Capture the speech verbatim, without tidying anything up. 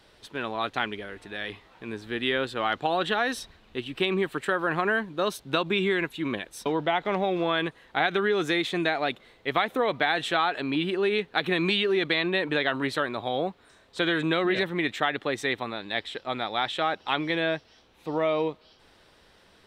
Spent a lot of time together today in this video, so I apologize. If you came here for Trevor and Hunter, they'll they'll be here in a few minutes. So we're back on hole one. I had the realization that like if I throw a bad shot immediately, I can immediately abandon it and be like I'm restarting the hole. So there's no reason yeah. for me to try to play safe on that next on that last shot. I'm gonna throw